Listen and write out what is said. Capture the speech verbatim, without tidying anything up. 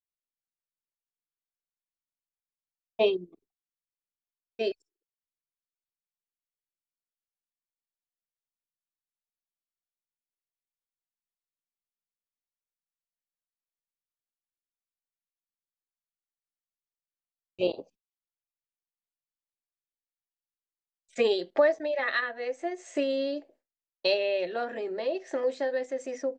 Sí, sí, sí. Sí, pues mira, a veces sí, eh, los remakes muchas veces sí